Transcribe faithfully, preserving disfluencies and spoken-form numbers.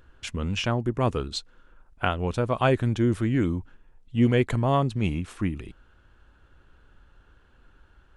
Englishmen shall be brothers, and whatever I can do for you, you may command me freely.